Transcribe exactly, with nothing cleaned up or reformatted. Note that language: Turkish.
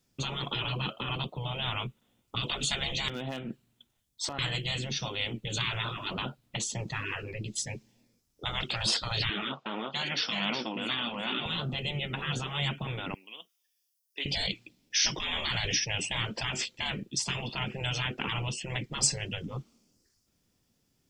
zaman araba, araba kullanıyorum. Otobüse bineceğim hem sahilde gezmiş olayım. Güzel bir havada. Esinti halinde gitsin. Öbür türlü sıkılacağım ama görmüş oluyorum. Güzel oluyor ama dediğim gibi her zaman yapamıyorum bunu. Peki şu konuda ne düşünüyorsun? Yani trafikte, İstanbul trafiğinde özellikle araba sürmek nasıl bir duygu?